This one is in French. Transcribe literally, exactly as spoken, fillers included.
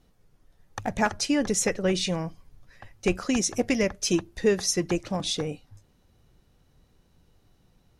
À partir de cette région, des crises épileptiques peuvent se déclencher.